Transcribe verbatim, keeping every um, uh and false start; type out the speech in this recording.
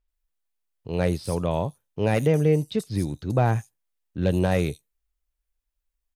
Ngay sau đó, Ngài đem lên chiếc dìu thứ ba. Lần này,